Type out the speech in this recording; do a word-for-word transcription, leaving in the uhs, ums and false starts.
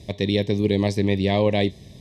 la batería te dure más de media hora y